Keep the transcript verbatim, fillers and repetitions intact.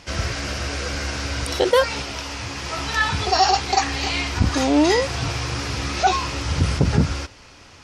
Sudah. Hmm?